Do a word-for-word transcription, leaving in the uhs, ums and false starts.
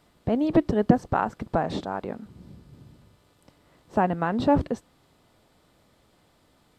Benny betritt das Basketballstadion. Seine Mannschaft ist